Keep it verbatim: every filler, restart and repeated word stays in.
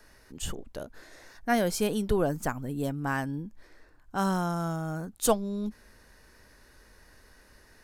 楚的。那有些印度人长得也蛮呃中